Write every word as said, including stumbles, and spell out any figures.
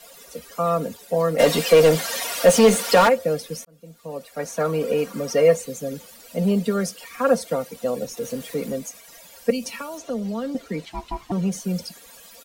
to calm, inform, educate him, as he is diagnosed with something called trisomy eight mosaicism, and he endures catastrophic illnesses and treatments. But he tells the one creature whom he seems to